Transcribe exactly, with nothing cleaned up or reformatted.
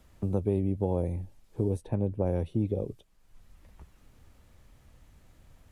the baby boy, who was tended by a he-goat.